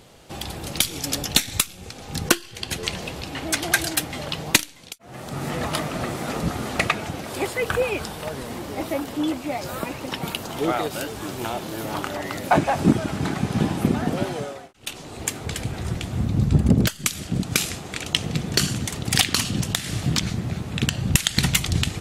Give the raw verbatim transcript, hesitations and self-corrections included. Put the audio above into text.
Yes, I did. I said D J. Wow, this is not doing very good.